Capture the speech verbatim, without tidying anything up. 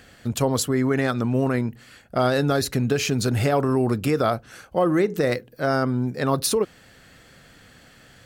And Thomas, we went out in the morning uh, in those conditions and held it all together. I read that um, and I'd sort of